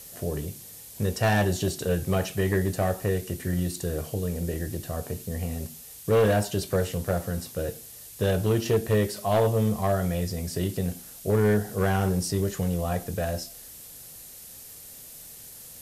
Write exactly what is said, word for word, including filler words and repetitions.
forty. And the Tad is just a much bigger guitar pick if you're used to holding a bigger guitar pick in your hand. Really, that's just personal preference, but the Blue Chip picks, all of them are amazing. So you can order around and see which one you like the best.